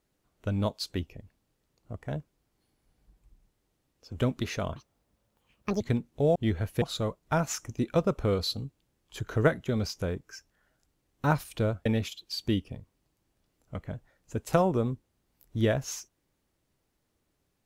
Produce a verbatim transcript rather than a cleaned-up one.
than not speaking. Okay? So don't be shy. And you can or you have also ask the other person to correct your mistakes after finished speaking. Okay? So tell them, yes,